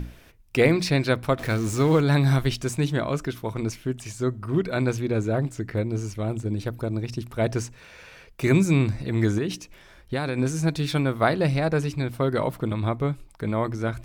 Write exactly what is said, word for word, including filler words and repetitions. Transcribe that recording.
Game Changer Podcast, so lange habe ich das nicht mehr ausgesprochen. Das fühlt sich so gut an, das wieder sagen zu können. Das ist Wahnsinn. Ich habe gerade ein richtig breites Grinsen im Gesicht. Ja, denn es ist natürlich schon eine Weile her, dass ich eine Folge aufgenommen habe. Genauer gesagt